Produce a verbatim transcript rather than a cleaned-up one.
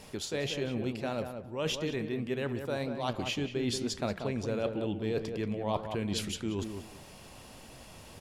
session. We kind of rushed it and didn't get everything like we should be, so this kind of cleans that up a little bit to give more opportunities for schools